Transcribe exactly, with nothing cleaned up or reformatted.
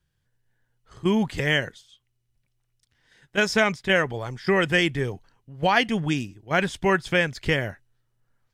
Who cares? That sounds terrible. I'm sure they do. Why do we? Why do sports fans care?